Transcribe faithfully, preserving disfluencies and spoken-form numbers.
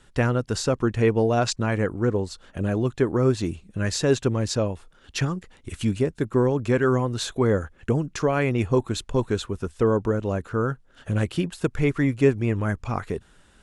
down at the supper table last night at Riddles, and I looked at Rosie, and I says to myself, Chunk, if you get the girl, get her on the square. Don't try any hocus-pocus with a thoroughbred like her. And I keeps the paper you give me in my pocket.